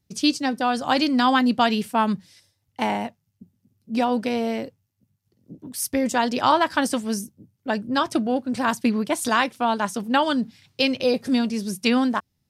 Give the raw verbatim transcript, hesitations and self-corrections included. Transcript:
teaching outdoors, I didn't know anybody from uh, yoga, spirituality, all that kind of stuff was like, not to working class people. We get slagged for all that stuff. No one in our communities was doing that.